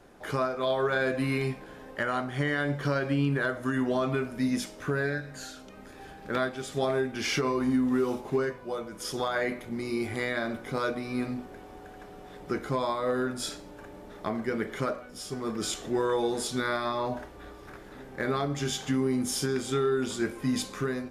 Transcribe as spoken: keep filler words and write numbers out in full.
cut already, and I'm hand cutting every one of these prints. And I just wanted to show you real quick what it's like me hand cutting the cards. I'm gonna cut some of the squirrels now, and I'm just doing scissors. If these prints